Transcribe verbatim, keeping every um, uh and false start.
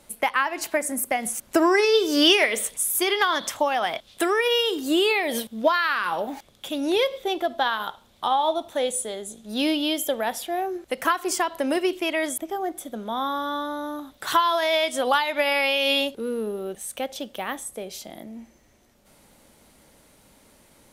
The average person spends three years sitting on a toilet. Three years, wow. Can you think about all the places you use the restroom? The coffee shop, the movie theaters, I think I went to the mall, college, the library, ooh, the sketchy gas station.